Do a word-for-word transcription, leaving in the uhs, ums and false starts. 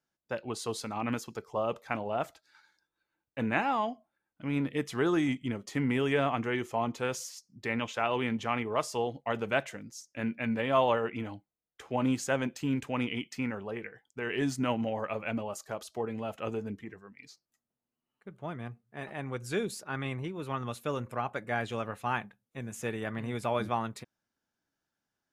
that was so synonymous with the club kind of left. And now, I mean, it's really, you know, Tim Melia, Andreu Fontes, Daniel Shalhoub, and Johnny Russell are the veterans. And and they all are, you know, twenty seventeen, twenty eighteen or later. There is no more of M L S Cup sporting left other than Peter Vermees. Good point, man. And, and with Zeus, I mean, he was one of the most philanthropic guys you'll ever find in the city. I mean, he was always volunteering.